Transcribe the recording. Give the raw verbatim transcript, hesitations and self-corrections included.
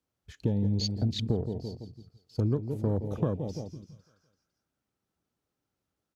games and sports. So look for clubs